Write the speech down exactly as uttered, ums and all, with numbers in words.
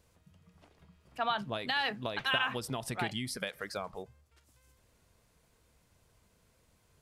Come on. Like, no. Like, ah, that was not a good right. use of it, for example.